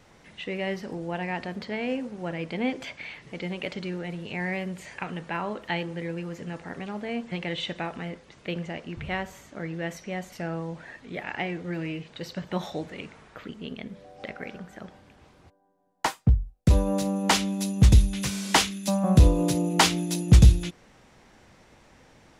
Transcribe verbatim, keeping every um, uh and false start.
Show you guys what I got done today, what I didn't. I didn't get to do any errands out and about. I literally was in the apartment all day. I didn't get to ship out my things at U P S or U S P S. So yeah, I really just spent the whole day cleaning and decorating, so.